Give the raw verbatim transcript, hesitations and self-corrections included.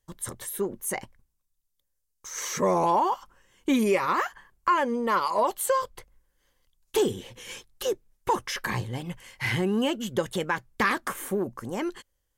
Odsad suce. Čo? Ja? A na ocot? Ty, ty počkaj len, hneď do teba tak fúknem,